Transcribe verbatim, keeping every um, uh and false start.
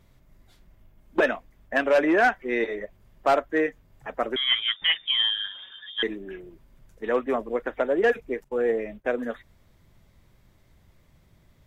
Bueno, en realidad, eh, parte, a partir del, de la última propuesta salarial, que fue en términos